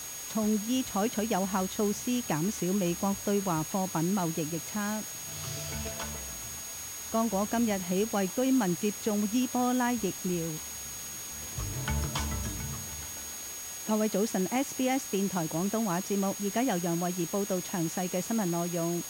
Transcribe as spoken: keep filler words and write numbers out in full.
同意採取有效措施減少美國對華貨品貿易逆差。剛果今日起為居民接種伊波拉疫苗。各位早晨 ，S B S 電台廣東話節目，而家由楊慧儀報道詳細嘅新聞內容。